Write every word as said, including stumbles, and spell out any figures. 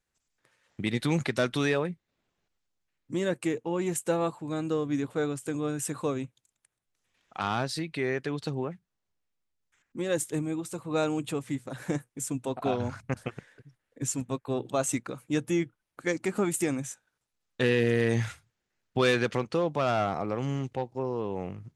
Bien, ¿y tú? ¿Qué tal tu día hoy? Mira que hoy estaba jugando videojuegos, tengo ese hobby. Ah, sí, ¿qué te gusta jugar? Mira, este, me gusta jugar mucho FIFA. Es un poco, Ah, es un poco básico. ¿Y a ti, qué, qué hobbies tienes? eh, pues de pronto para hablar un poco